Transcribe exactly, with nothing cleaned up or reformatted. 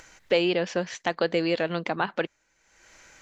pedir esos tacos de birra nunca más, porque